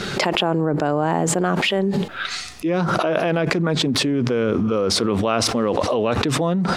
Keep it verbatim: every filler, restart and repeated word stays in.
touch on Reboa as an option? Yeah, I, and I could mention too the the sort of last more elective one